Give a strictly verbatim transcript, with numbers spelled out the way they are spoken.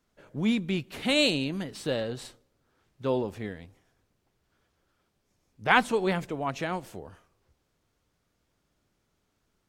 We became, it says, dull of hearing. That's what we have to watch out for.